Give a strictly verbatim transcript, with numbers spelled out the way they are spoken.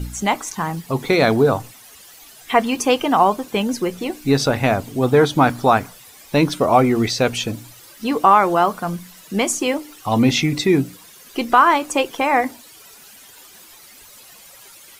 It's next time. Okay, I will. Have you taken all the things with you? Yes, I have. Well, there's my flight. Thanks for all your reception. You are welcome. Miss you. I'll miss you too. Goodbye. Take care.